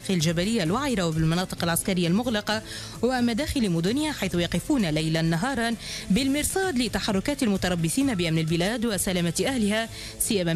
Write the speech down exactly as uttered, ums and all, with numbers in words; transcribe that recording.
الجبلية الوعرة وبالمناطق العسكرية المغلقة ومداخل مدنها، حيث يقفون ليلا نهارا بالمرصاد لتحركات المتربصين بأمن البلاد وسلامة أهلها، سيما